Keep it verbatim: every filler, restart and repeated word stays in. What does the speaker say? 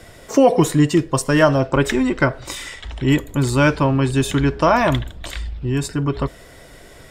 Фокус летит постоянно от противника. И из-за этого мы здесь улетаем. Если бы так...